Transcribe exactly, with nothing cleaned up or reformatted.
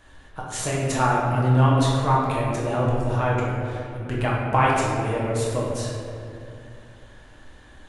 At the same time, an enormous crab came to the help of the Hydra and began biting Hero's foot.